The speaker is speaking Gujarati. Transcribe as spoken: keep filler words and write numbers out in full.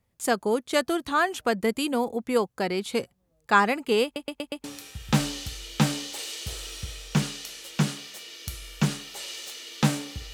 સર્કોટ ચતુર્થાંશ પદ્ધતિનો ઉપયોગ કરે છે કારણ કે